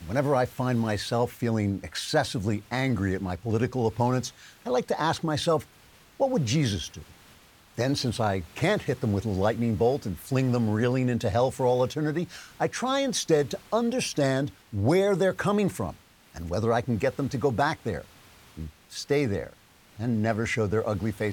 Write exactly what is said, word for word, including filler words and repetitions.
Whenever I find myself feeling excessively angry at my political opponents, I like to ask myself, what would Jesus do? Then, since I can't hit them with a lightning bolt and fling them reeling into hell for all eternity, I try instead to understand where they're coming from and whether I can get them to go back there and stay there and never show their ugly faces.